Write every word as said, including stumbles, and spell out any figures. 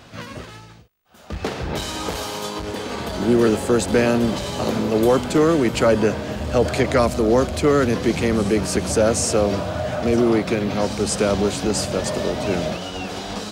We were the first band on the Warped Tour. We tried to help kick off the Warped Tour, and it became a big success, so maybe we can help establish this festival too.